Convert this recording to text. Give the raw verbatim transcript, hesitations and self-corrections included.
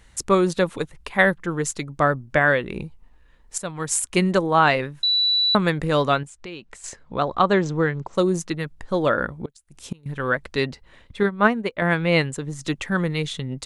disposed of with characteristic barbarity. Some were skinned alive, some impaled on stakes, while others were enclosed in a pillar which the king had erected to remind the Aramaeans of his determination to